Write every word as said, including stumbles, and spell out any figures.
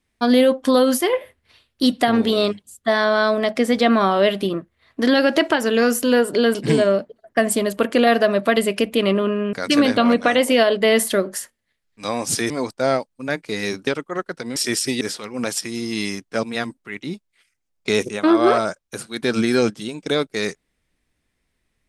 A Little Closer y también Uy, estaba una que se llamaba Verdín. De luego te paso los, los, los, los- las canciones porque la verdad me parece que tienen un canciones sentimiento muy buenas. parecido al de The Strokes. No, sí, me gusta una que yo recuerdo que también, sí, sí, de su álbum así, Tell Me I'm Pretty, que se Ujú. llamaba Sweet Little Jean, creo que